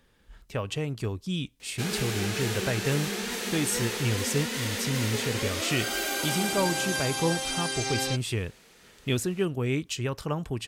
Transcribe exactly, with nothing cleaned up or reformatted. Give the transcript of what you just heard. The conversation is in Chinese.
挑战有意寻求连任的拜登。对此，纽森已经明确地表示，已经告知白宫他不会参选。纽森认为，只要特朗普